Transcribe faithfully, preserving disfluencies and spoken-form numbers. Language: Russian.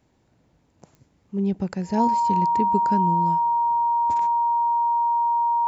мне показалось или ты быканула